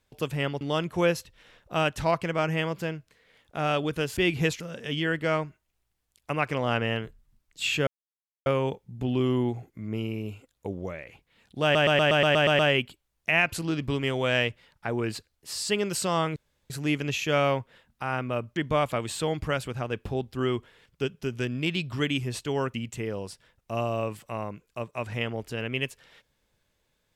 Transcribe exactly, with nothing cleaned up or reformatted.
of Hamilton. Lundqvist uh, talking about Hamilton uh, with a big history a year ago. I'm not going to lie, man. Show blew me away. Like, like, like, like, like, absolutely blew me away. I was singing the songs, leaving the show. I'm a big buff. I was so impressed with how they pulled through the, the, the nitty-gritty historic details of um of, of Hamilton. I mean, it's